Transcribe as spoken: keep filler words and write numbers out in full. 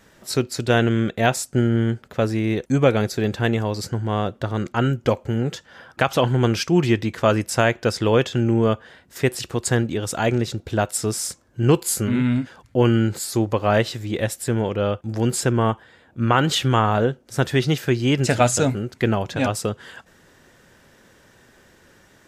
Zu, zu deinem ersten quasi Übergang zu den Tiny Houses nochmal daran andockend, gab es auch nochmal eine Studie, die quasi zeigt, dass Leute nur vierzig Prozent ihres eigentlichen Platzes nutzen mhm. und so Bereiche wie Esszimmer oder Wohnzimmer manchmal, das ist natürlich nicht für jeden Terrasse, genau, Terrasse, ja.